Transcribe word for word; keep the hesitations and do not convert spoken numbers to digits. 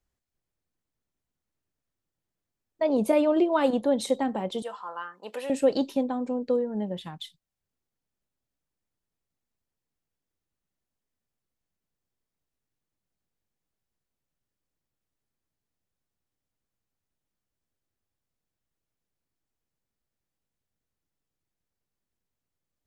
那你再用另外一顿吃蛋白质就好啦。你不是说一天当中都用那个啥吃？